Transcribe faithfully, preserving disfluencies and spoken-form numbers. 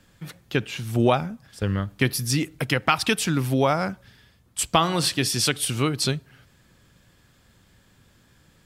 que tu vois, absolument. Que tu dis que parce que tu le vois, tu penses que c'est ça que tu veux, tu sais.